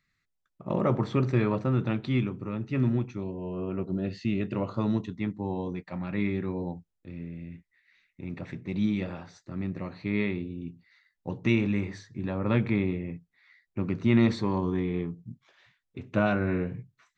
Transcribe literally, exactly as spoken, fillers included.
Ahora, por suerte, bastante tranquilo, pero entiendo mucho lo que me decís. He trabajado mucho tiempo de camarero, eh, en cafeterías, también trabajé y hoteles, y la verdad que lo que tiene eso de estar